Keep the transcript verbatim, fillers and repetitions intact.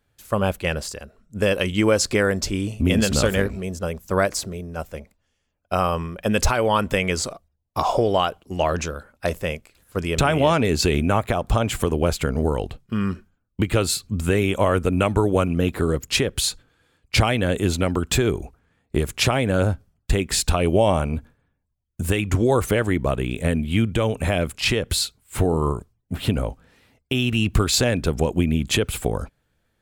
from Afghanistan, that a U S guarantee means in certain areas means nothing. Threats mean nothing. Um, and the Taiwan thing is a whole lot larger, I think, for the immediate. Taiwan is a knockout punch for the Western world mm. because they are the number one maker of chips. China is number two. If China takes Taiwan, they dwarf everybody, and you don't have chips for, you know, eighty percent of what we need chips for.